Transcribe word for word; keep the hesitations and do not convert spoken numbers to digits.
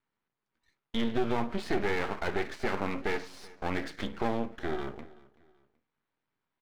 Il devint plus sévère avec Cervantes en expliquant que